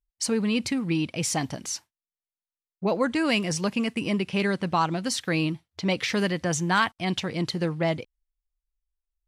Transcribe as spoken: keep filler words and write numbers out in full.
So we would need to read a sentence. What we're doing is looking at the indicator at the bottom of the screen to make sure that it does not enter into the red.